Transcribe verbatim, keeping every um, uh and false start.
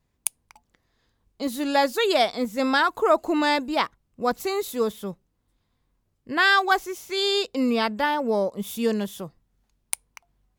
Nsulɛzo yɛ nzimaa koro kumaa bi a wɔte nsuo so, na wɔasisi nnuadan wɔ nsuo no so.